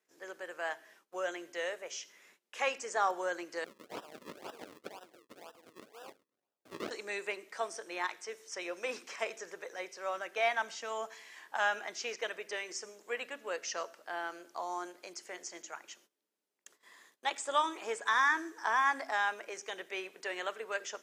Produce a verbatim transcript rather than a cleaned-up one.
A little bit of a whirling dervish. Kate is our whirling dervish. Constantly moving, constantly active. So you'll meet Kate a little bit later on again, I'm sure. Um, and she's going to be doing some really good workshop um, on interference and interaction. Next along, here's Anne. Anne um, is going to be doing a lovely workshop